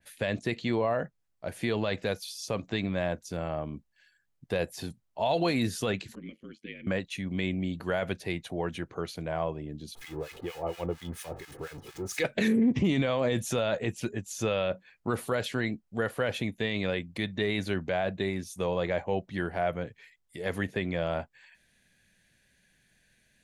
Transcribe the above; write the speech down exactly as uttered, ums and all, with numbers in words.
authentic you are. I feel like that's something that um, that's always, like, from the first day I met you, made me gravitate towards your personality and just be like, yo, I want to be fucking friends with this guy. You know, it's uh, it's it's a refreshing, refreshing thing. Like, good days or bad days, though. Like, I hope you're having everything uh